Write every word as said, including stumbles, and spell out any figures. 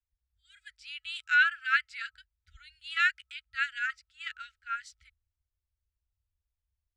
पूर्व G D R राज्यक थुरिंगियाक एकटा राजकीय अवकाश थिक।